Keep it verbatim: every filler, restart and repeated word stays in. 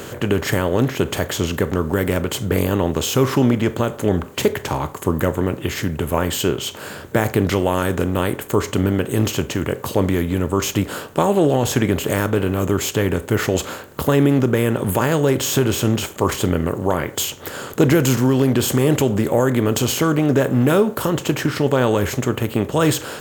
to challenge the Texas Governor Greg Abbott's ban on the social media platform TikTok for government-issued devices. Back in July, the Knight First Amendment Institute at Columbia University filed a lawsuit against Abbott and other state officials, claiming the ban violates citizens' First Amendment rights. The judge's ruling dismantled the arguments, asserting that no constitutional violations were taking place